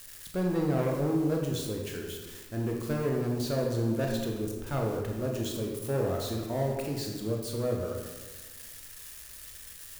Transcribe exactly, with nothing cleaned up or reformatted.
spending our own legislatures and declaring themselves invested with power to legislate for us in all cases whatsoever.